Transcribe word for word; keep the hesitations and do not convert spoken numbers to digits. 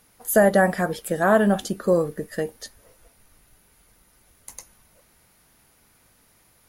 Gott sei Dank habe ich gerade noch die Kurve gekriegt.